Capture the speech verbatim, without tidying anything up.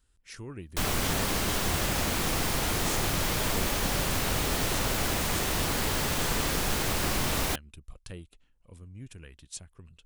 Surely the to partake of a mutilated sacrament.